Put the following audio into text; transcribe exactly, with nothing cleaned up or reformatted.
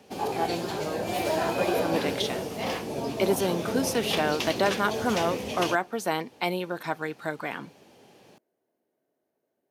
Cutting Hope, Recovery from Addiction. It is an inclusive show that does not promote or represent any recovery program.